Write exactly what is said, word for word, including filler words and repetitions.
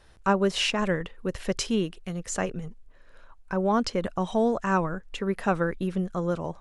I was shattered with fatigue and excitement. I wanted a whole hour to recover even a little.